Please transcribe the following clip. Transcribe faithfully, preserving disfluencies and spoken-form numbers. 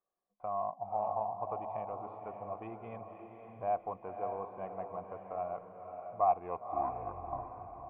a, a, a hatodik helyre az összetetben a végén, de pont ezzel valószínűleg megmentette Barriot